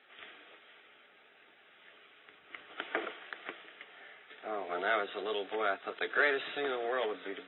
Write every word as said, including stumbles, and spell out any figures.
Oh, when I was a little boy, I thought the greatest thing in the world would be to